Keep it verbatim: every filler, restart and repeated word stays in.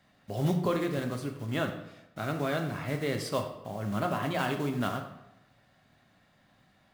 머뭇거리게 되는 것을 보면 나는 과연 나에 대해서 얼마나 많이 알고 있나?